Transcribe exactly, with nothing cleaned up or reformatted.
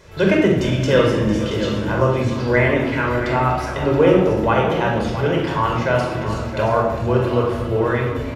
Look at the details in this kitchen. I love these granite countertops and the way that the white cabinets really contrast with this dark wood look flooring.